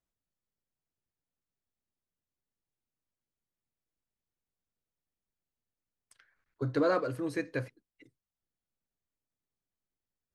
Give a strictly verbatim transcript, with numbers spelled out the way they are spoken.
كنت بلعب ألفين وستة في.